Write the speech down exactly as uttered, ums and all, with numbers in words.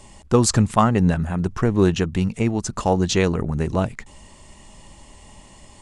Those confined in them have the privilege of being able to call the jailer when they like.